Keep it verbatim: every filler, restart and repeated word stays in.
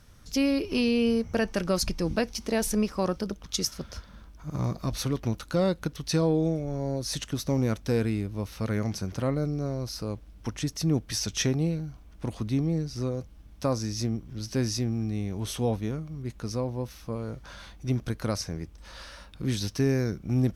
и пред търговските обекти трябва сами хората да почистват. А, абсолютно така. Като цяло всички основни артерии в район Централен са почистени, описачени, проходими за, тази зим, за тези зимни условия, бих казал, в един прекрасен вид. Виждате, не